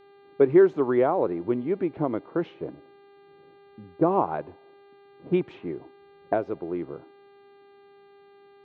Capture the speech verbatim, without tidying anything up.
But here's the reality. When you become a Christian, God keeps you as a believer.